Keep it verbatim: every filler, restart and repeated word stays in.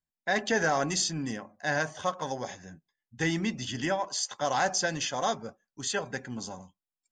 Akka daɣen isenni, ahat txaqeḍ weḥd-m, daymi i d-gliɣ s tqerɛet-a n ccrab, usiɣ-d ad kem-ẓreɣ.